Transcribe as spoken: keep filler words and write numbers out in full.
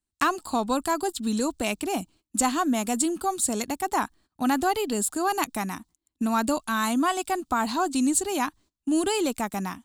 ᱟᱢ ᱠᱷᱚᱵᱚᱨ ᱠᱟᱜᱚᱡᱽ ᱵᱤᱞᱟᱹᱣ ᱯᱮᱠ ᱨᱮ ᱡᱟᱦᱟᱸ ᱢᱮᱜᱟᱡᱤᱱ ᱠᱚᱢ ᱥᱮᱞᱮᱫ ᱟᱠᱟᱫᱟ ᱚᱱᱟ ᱫᱚ ᱟᱹᱰᱤ ᱨᱟᱹᱥᱠᱟᱹᱣᱟᱱᱟᱜ ᱠᱟᱱᱟ ᱾ ᱱᱚᱶᱟ ᱫᱚ ᱟᱭᱢᱟ ᱞᱮᱠᱟᱱ ᱯᱟᱲᱦᱟᱣ ᱡᱤᱱᱤᱥ ᱨᱮᱭᱟᱜ ᱢᱩᱨᱟᱹᱭ ᱞᱮᱠᱟ ᱠᱟᱱᱟ ᱾